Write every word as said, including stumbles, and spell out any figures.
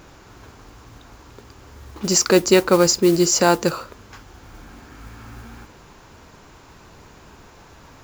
дискотека восьмидесятых